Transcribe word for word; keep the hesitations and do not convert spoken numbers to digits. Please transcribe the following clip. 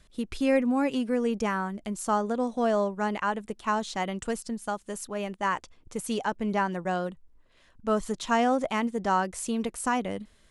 He peered more eagerly down and saw little Hoyle run out of the cowshed and twist himself this way and that to see up and down the road. Both the child and the dog seemed excited.